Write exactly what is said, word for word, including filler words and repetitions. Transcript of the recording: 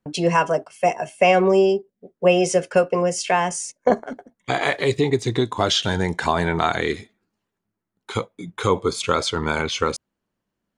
Do you have like fa- family ways of coping with stress? I, I think it's a good question. I think Colleen and I co- cope with stress or manage stress